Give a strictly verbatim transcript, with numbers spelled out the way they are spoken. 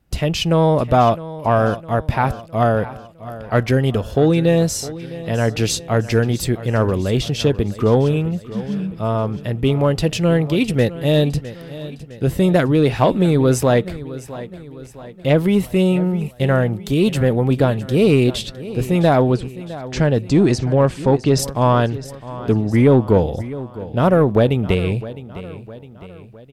intentional about our our path, our our journey to holiness, and our just our journey to in our relationship and growing, um, and being more intentional in our engagement. And the thing that really helped me was like everything in our engagement when we got engaged. The thing that I was trying to do is more focused on the real goal, not our wedding day.